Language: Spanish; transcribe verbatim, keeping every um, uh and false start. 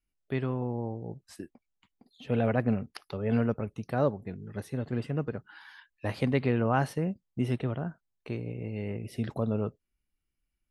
pero se- yo la verdad que no- todavía no lo he practicado porque recién lo estoy leyendo, pero la gente que lo hace dice que es verdad, que si cuando lo